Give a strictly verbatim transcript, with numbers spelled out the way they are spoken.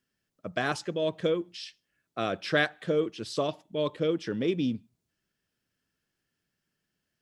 a basketball coach, a track coach, a softball coach, or maybe